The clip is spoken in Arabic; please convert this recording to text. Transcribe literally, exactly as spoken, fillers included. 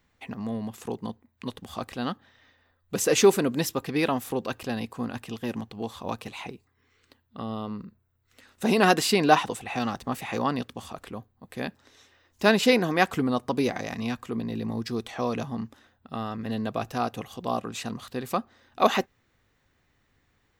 إحنا مو مفروض نطبخ أكلنا، بس أشوف إنه بنسبة كبيرة مفروض أكلنا يكون أكل غير مطبوخ أو أكل حي. فهنا هذا الشيء نلاحظه في الحيوانات، ما في حيوان يطبخ أكله. أوكي. ثاني شيء إنهم يأكلوا من الطبيعة، يعني يأكلوا من اللي موجود حولهم من النباتات والخضار والأشياء المختلفة، أو حتى